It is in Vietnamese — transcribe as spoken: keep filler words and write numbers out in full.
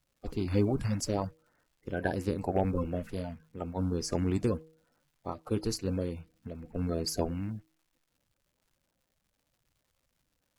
Thì Haywood Hansel thì là đại diện của Bomber Mafia, là một con người sống lý tưởng, và Curtis LeMay là một con người sống